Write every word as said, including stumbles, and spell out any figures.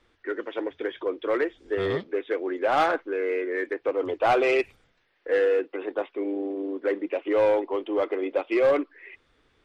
creo que pasamos tres controles de, uh-huh. de seguridad, de, de detector de metales, eh, presentas tu, la invitación con tu acreditación